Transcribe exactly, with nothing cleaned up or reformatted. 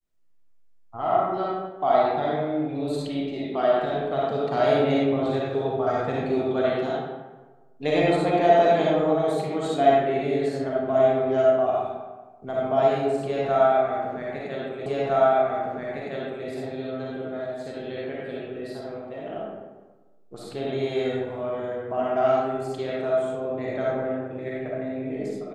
हाँ मतलब Python use की थी, पाइथन का तो था ही मेन प्रोजेक्ट, तो पाइथन के ऊपर ही था। लेकिन उसमें क्या था कि हम लोगों ने उसकी कुछ लाइब्रेरी जैसे नंपाई हो गया, नंपाई यूज किया था, अर्थमेटिक कैलकुलेशन के लिए, मतलब जो मैथ से रिलेटेड कैलकुलेशन होते हैं ना उसके लिए, और पांडास यूज किया था उसको डेटा को मैनिपुलेट करने के लिए।